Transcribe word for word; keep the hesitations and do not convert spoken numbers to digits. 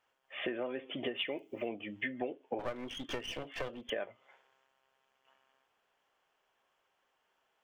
Ces investigations vont du bubon aux ramifications cervicales.